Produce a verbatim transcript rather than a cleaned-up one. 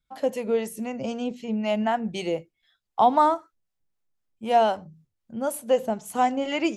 kategorisinin en iyi filmlerinden biri. Ama ya nasıl desem sahneleri